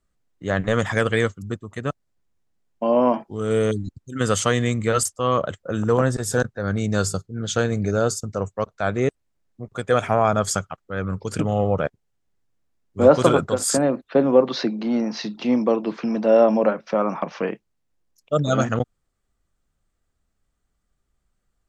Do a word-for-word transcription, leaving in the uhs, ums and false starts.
يعني نعمل حاجات غريبه في البيت وكده. اه. وفيلم ذا شاينينج يا اسطى، الف- اللي هو نزل سنه ثمانين يا اسطى، فيلم شاينينج ده يا اسطى انت لو اتفرجت عليه ممكن تعمل حمام على نفسك حرفيا من كتر ما هو مرعب، من ويا اسطى كتر التص فكرتني بفيلم برضه سجين سجين برضه، الفيلم ده مرعب فعلا حرفيا. يا عم فاهم. احنا ممكن